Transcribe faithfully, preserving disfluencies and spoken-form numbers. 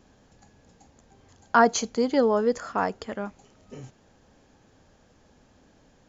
а четыре ловит хакера